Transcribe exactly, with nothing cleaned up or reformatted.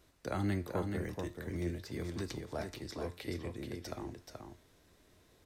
The unincorporated community of Little Black is located in the town.